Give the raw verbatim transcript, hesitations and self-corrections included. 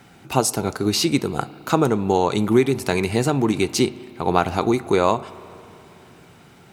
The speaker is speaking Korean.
파스타가 그거 시기더만 하면은 뭐 인그리디언트 당연히 해산물이겠지 라고 말을 하고 있고요.